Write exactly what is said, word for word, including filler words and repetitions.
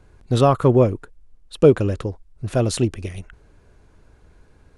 Nazarka woke, spoke a little, and fell asleep again.